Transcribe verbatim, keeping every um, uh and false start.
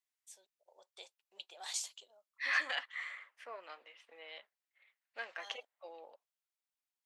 ずっと追って見てましたけど。そうなんですね。なんかはい。結構